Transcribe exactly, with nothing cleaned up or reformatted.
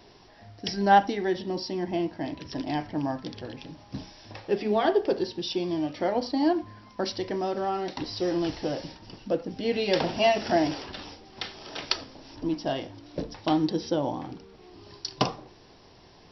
This is not the original Singer hand crank, it's an aftermarket version. If you wanted to put this machine in a treadle stand or stick a motor on it, you certainly could. But the beauty of a hand crank, let me tell you, it's fun to sew on.